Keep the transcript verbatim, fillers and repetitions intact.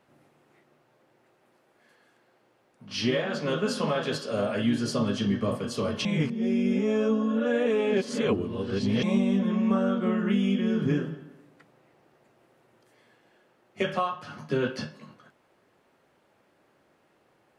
Jazz. Now this one I just uh, I use this on the Jimmy Buffett, so I hip hop. The